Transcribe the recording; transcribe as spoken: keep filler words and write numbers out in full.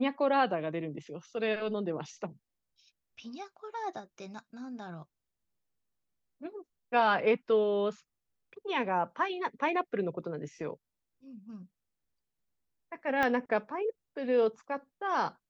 ニャコラーダが出るんですよ。それを飲んでました。ピニャコラーダってな、なんだろなんか、えっと、ピニャがパイナ、パイナップルのことなんですよ。う。うんうん。だから、なんか、パイナップルを使った、